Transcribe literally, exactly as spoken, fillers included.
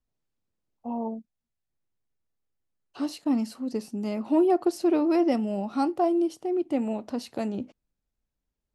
あー、確かにそうですね。翻訳する上でも、反対にしてみても確かに